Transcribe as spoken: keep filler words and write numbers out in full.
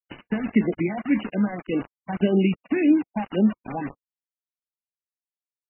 fact is that the average American has only two platinum albums.